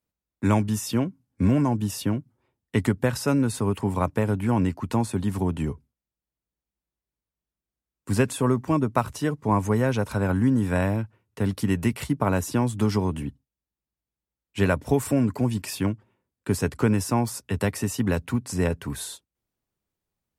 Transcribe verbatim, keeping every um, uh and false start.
L'ambition, mon ambition, est que personne ne se retrouvera perdu en écoutant ce livre audio. Vous êtes sur le point de partir pour un voyage à travers l'univers tel qu'il est décrit par la science d'aujourd'hui. J'ai la profonde conviction que cette connaissance est accessible à toutes et à tous.